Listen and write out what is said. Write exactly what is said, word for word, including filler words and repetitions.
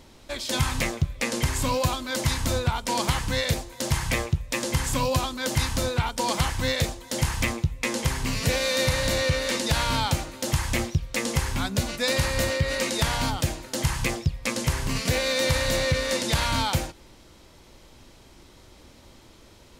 So all my people are go happy. So all my people are go happy. Hey, yeah. A new day, yeah. Hey, yeah.